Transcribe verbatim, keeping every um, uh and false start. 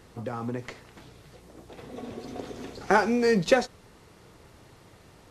Dominic. Uh, just...